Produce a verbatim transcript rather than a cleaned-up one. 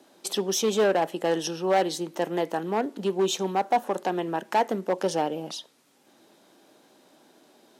La distribució geogràfica dels usuaris d'Internet al món dibuixa un mapa fortament marcat en poques àrees.